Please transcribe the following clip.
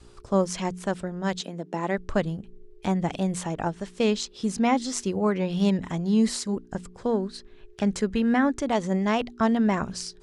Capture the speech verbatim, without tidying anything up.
Clothes had suffered much in the batter pudding, and the inside of the fish. His Majesty ordered him a new suit of clothes, and to be mounted as a knight on a mouse.